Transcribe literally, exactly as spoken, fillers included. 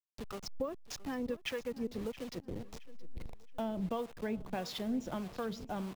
What kind of triggered you to look into this? Uh, both great questions. Um, first, um,